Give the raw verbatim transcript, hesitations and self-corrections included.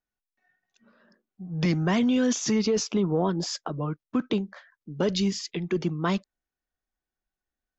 The manual seriously warns about putting budgies into the microwave.